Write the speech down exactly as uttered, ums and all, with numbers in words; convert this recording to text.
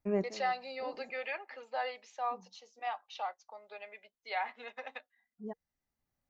Evet. Geçen gün yolda görüyorum, kızlar elbise altı çizme yapmış artık. Onun dönemi bitti yani.